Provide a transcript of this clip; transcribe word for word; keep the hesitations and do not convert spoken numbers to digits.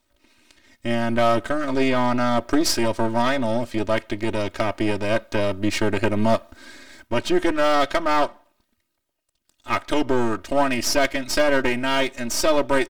And uh, currently on uh, pre-sale for vinyl. If you'd like to get a copy of that, uh, be sure to hit them up. But you can uh, come out October twenty-second, Saturday night, and celebrate